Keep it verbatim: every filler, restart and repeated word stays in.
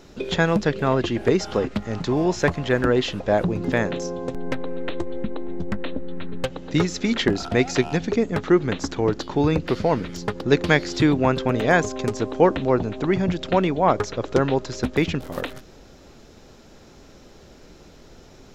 Channel Technology baseplate and dual second generation batwing fans. These features make significant improvements towards cooling performance. LickMax two one twenty S can support more than three hundred twenty watts of thermal dissipation power.